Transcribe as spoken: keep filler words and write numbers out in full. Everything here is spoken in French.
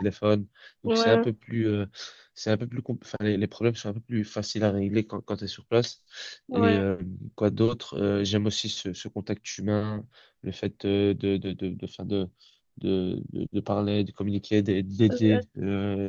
téléphone. Donc c'est un Ouais. peu plus, euh, c'est un peu plus, compl- enfin les, les problèmes sont un peu plus faciles à régler quand, quand tu es sur place. Et Ouais. euh, quoi d'autre? Euh, j'aime aussi ce, ce contact humain, le fait de, de, de, de, de, faire de, de, de, de parler, de communiquer, d'aider, Ouais. euh,